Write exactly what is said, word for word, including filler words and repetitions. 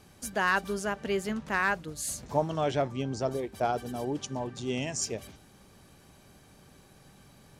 os dados apresentados. Como nós já havíamos alertado na última audiência,